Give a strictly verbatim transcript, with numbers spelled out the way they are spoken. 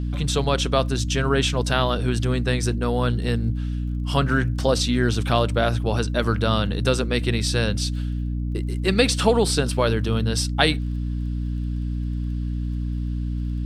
talking so much about this generational talent who's doing things that no one in hundred plus years of college basketball has ever done. It doesn't make any sense. It, it makes total sense why they're doing this. I